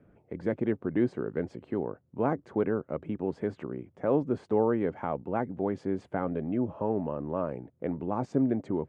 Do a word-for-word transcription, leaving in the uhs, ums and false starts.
Executive producer of Insecure, Black Twitter, A People's History, tells the story of how Black voices found a new home online and blossomed into a